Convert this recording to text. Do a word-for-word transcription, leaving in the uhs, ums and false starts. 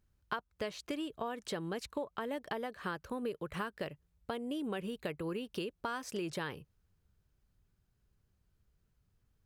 अब तश्तरी और चम्मच को अलग अलग हाथों में उठाकर पन्नी मढ़ी कटोरी के पास ले जाएं।